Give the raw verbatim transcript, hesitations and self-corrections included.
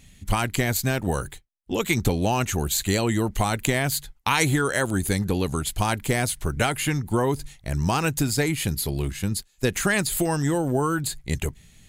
Podcast Network. Looking to launch or scale your podcast? I Hear Everything delivers podcast production, growth, and monetization solutions that transform your words into